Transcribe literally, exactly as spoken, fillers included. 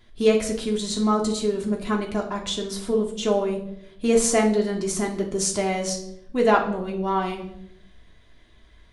He executed a multitude of mechanical actions full of joy. He ascended and descended the stairs, without knowing why.